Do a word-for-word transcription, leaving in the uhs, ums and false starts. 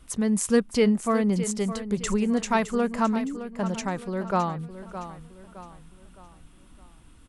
Batsman slipped in for an instant between the trifler coming and the trifler gone.